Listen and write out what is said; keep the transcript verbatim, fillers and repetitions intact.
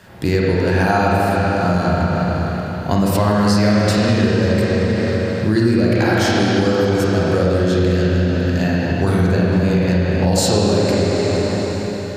be able to have uh, on the farm is the opportunity to like, really like actually work with my brothers again and work with Emily, and also like